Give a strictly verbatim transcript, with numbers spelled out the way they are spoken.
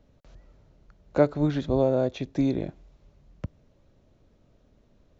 как выжить в влада а четыре